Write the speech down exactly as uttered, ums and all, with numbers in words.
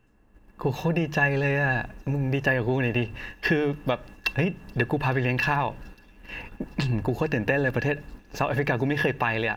กูโคตรดีใจเลยอ่ะมึงดีใจกับกูหน่อยดิคือแบบเฮ้ยเดี๋ยวกูพาไปเลี้ยงข้าวกูโคตรตื่นเต้นเลยประเทศเซาท์แอฟริกากูไม่เคยไปเลยอ่ะ